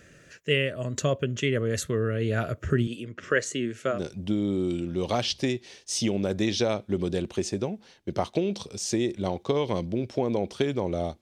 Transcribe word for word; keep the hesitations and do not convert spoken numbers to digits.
there on top, and G W S were a, a pretty impressive. Uh... De le racheter si on a déjà le modèle précédent, mais par contre, c'est là encore un bon point d'entrée dans la